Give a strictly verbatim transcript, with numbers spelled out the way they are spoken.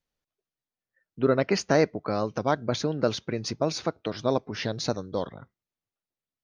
Durant aquesta època el tabac va ser un dels principals factors de la puixança d'Andorra.